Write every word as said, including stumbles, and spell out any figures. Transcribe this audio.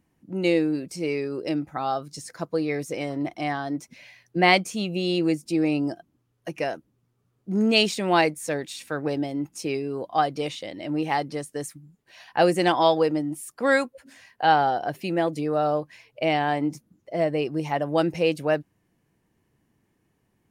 new to improv, just a couple years in, and Mad T V was doing like a nationwide search for women to audition, and we had just this I was in an all women's group, uh a female duo, and uh, they we had a one page web